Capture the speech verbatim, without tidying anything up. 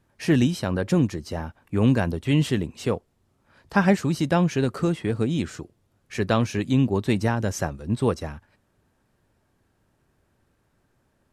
是理想的政治家，勇敢的军事领袖。他还熟悉当时的科学和艺术，是当时英国最佳的散文作家。